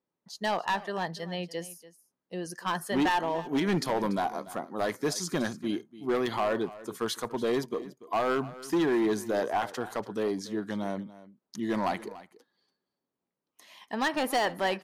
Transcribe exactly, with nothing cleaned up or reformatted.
No, after lunch, and they just, it was a constant we, battle. We even told them that up front. We're like, this is going to be really hard at the first couple days, but our theory is that after a couple days, you're going to, you're going to like it. And like I said, like,